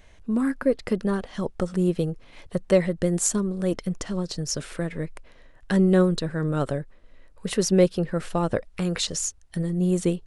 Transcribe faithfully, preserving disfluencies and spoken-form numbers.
Margaret could not help believing that there had been some late intelligence of Frederick, unknown to her mother, which was making her father anxious and uneasy.